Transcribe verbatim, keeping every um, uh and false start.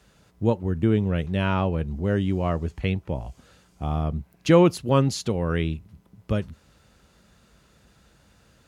what we're doing right now and where you are with paintball. Um, Joe, it's one story, but